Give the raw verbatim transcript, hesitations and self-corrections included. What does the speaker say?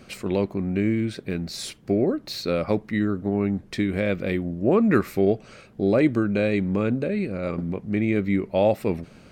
for local news and sports. Uh, hope you're going to have a wonderful Labor Day Monday. Um, many of you off of